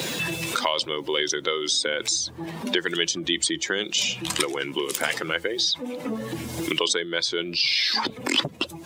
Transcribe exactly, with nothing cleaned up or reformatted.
Cosmo Blazer, those sets. Different Dimension Deep Sea Trench. The wind blew a pack in my face. Dulce Message.